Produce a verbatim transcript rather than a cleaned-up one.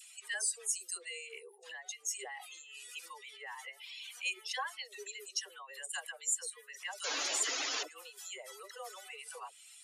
sul sito di un'agenzia immobiliare e già nel duemiladiciannove era stata messa sul mercato a ventisette milioni di euro, però non ve ne trovate.